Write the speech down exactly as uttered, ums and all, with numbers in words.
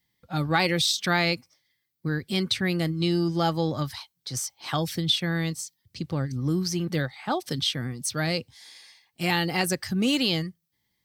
a writer's strike. We're entering a new level of just health insurance. People are losing their health insurance, right? And as a comedian,